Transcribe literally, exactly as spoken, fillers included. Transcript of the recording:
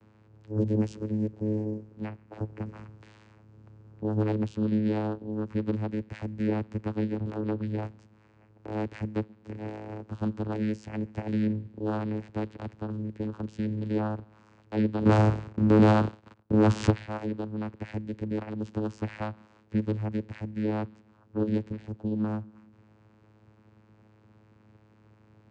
Ladang Suriku يعقوب وهو سوريا وفي هذه التحديات تتغير الأولويات. وتحدث فخامة الرئيس عن التعليم وأنه يحتاج أكثر من مئتين وخمسين مليار أيضا دولار. والصحة أيضا هناك تحدي كبير على مستوى الصحة في ظل هذه التحديات. رؤية الحكومة